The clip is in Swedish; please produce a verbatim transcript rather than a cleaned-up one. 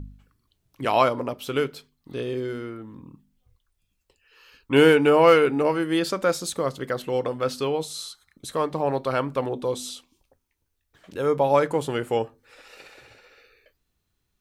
Ja, ja men absolut. Det är ju... Nu, nu, har, nu har vi visat S S K att vi kan slå dem. Västerås ska inte ha något att hämta mot oss. Det är väl bara A I K som vi får